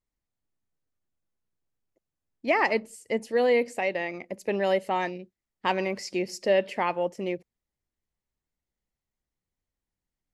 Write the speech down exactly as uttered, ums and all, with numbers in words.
Yeah, it's it's really exciting. It's been really fun having an excuse to travel to new